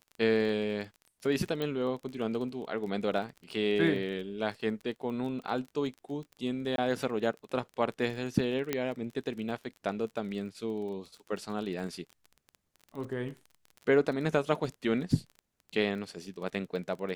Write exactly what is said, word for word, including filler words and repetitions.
Eh, se dice también luego, continuando con tu argumento, ¿verdad? Sí, Que la gente con un alto I Q tiende a desarrollar otras partes del cerebro y obviamente termina afectando también su, su personalidad en sí. ok. Pero también están otras cuestiones que no sé si tú vas en cuenta, por